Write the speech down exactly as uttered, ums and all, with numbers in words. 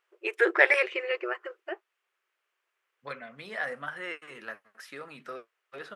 ¿Y tú cuál es el género que más te gusta? Bueno, a mí, además de la acción y todo eso,